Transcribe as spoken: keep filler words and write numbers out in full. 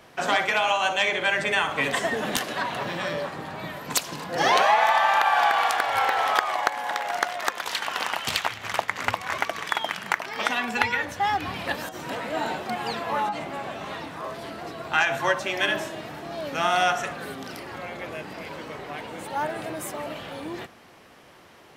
That's right, get out all that negative energy now, kids. What time is it again? I have fourteen minutes. Uh,